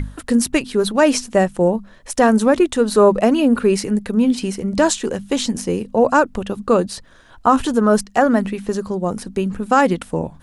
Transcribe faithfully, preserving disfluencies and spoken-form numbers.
Conspicuous waste, therefore, stands ready to absorb any increase in the community's industrial efficiency or output of goods after the most elementary physical wants have been provided for.